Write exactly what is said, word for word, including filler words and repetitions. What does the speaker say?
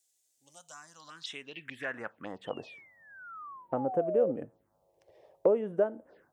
Buna dair olan şeyleri güzel yapmaya çalış. Anlatabiliyor muyum? O yüzden